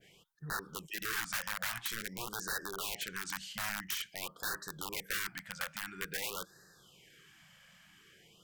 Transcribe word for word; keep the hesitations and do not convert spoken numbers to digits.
the videos that you're watching, the movies that you're watching has a huge uh, part to do with that, because at the end of the day, like,